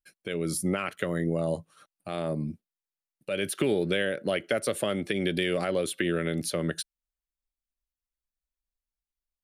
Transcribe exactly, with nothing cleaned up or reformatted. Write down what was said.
that was not going well. Um, but it's cool. They're like, that's a fun thing to do. I love speedrunning, so I'm excited.